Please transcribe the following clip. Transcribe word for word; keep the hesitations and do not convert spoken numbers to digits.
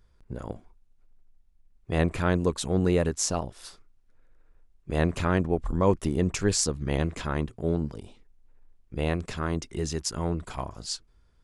No. Mankind looks only at itself. Mankind will promote the interests of mankind only. Mankind is its own cause.